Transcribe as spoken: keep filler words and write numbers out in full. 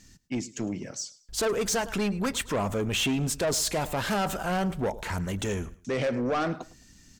is two years. So exactly which Bravo machines does SCAFA have and what can they do? They have one